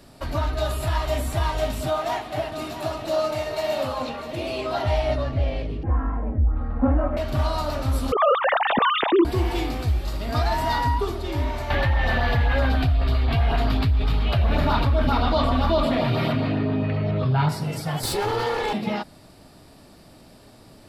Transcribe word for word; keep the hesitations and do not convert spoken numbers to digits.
Quando sale, sale il sole per il conto del leone, ti volevo dedicare quello che trovano su tutti, e ora siamo tutti. Come fa, come fa la voce, la voce? La sensazione che